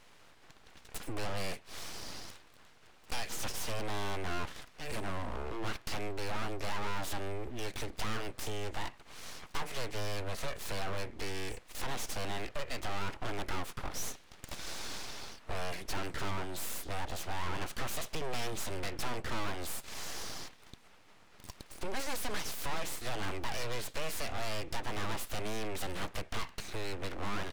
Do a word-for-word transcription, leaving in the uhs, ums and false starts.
dove extra-human or, you know, working beyond the Amazon, you could guarantee that every day with Utfield would be finished training out the door on the golf course. With John Collins there as well, and of course it's been mentioned that John Collins, he wasn't so much forced on him, but he was basically given a list of names and had to pick who he would want.